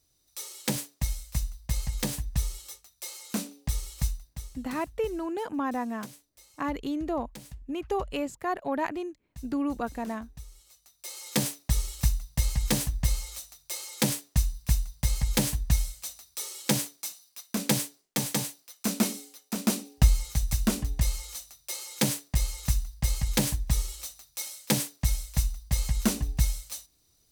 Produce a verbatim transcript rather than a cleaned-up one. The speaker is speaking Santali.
ᱫᱷᱟᱹᱨᱛᱤ ᱱᱩᱱᱟᱹᱜ ᱢᱟᱨᱟᱝᱟ ᱟᱨ ᱤᱧ ᱫᱚ ᱱᱤᱛᱚᱜ ᱮᱥᱠᱟᱨ ᱚᱲᱟᱜ ᱨᱤᱧ ᱫᱩᱲᱩᱵ ᱟᱠᱟᱱᱟ ᱾